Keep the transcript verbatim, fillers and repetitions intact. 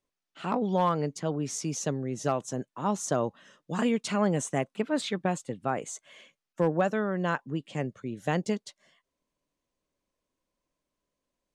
How long until we see some results? And also, while you're telling us that, give us your best advice for whether or not we can prevent it